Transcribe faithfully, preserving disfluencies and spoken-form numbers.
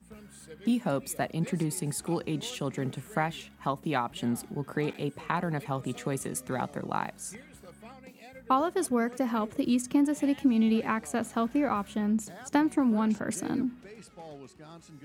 He hopes that introducing school-aged children to fresh, healthy options will create a pattern of healthy choices throughout their lives. All of his work to help the East Kansas City community access healthier options stems from one person.